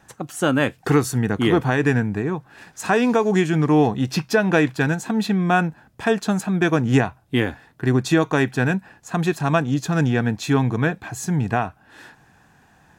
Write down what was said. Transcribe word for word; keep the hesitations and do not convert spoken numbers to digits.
삽산액. 그렇습니다. 그걸 예. 봐야 되는데요. 사 인 가구 기준으로 이 직장 가입자는 삼십만 팔천삼백 원 이하. 예. 그리고 지역 가입자는 삼십사만 이천 원 이하면 지원금을 받습니다.